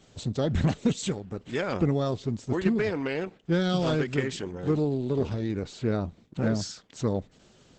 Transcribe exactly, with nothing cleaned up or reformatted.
since I've been on the show, but yeah. it's been a while since the Where two you been, man? Yeah, on I, vacation, right? Little little hiatus, yeah. Nice. Yeah. So,